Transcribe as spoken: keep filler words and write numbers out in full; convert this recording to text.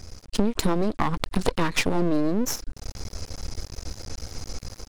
Can you tell me aught of the actual means?